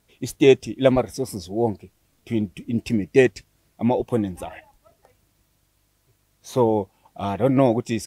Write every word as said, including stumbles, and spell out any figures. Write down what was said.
i-state ilama resources wonke to intimidate ama opponents ayo. So I don't know ukuthi